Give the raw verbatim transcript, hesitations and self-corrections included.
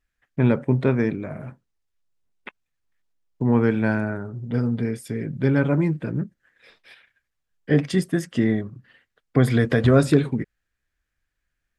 en la punta de la, como de la, de donde se, de la herramienta, ¿no? El chiste es que, pues le talló hacia el juguete